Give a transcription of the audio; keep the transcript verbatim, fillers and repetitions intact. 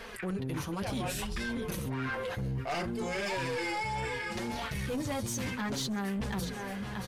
und informativ. Hinsetzen, anschnallen, anschnallen, anschnallen.